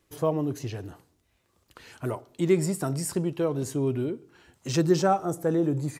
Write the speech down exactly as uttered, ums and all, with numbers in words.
transforme en oxygène. Alors, il existe un distributeur de C O deux. J'ai déjà installé le diffuseur